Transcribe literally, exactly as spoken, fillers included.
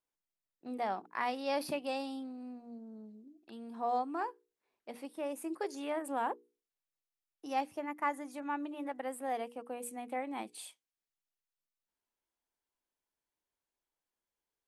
Então, aí eu cheguei em, em Roma, eu fiquei cinco dias lá, e aí fiquei na casa de uma menina brasileira que eu conheci na internet.